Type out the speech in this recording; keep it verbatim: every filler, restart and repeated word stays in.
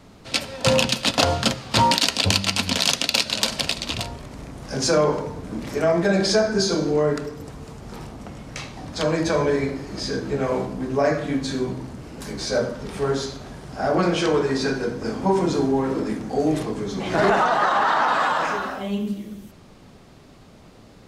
And so, you know, I'm going to accept this award. Tony told me, he said, you know, we'd like you to accept the first, I wasn't sure whether he said that the Hoofers Award or the Old Hoofers Award. Thank you.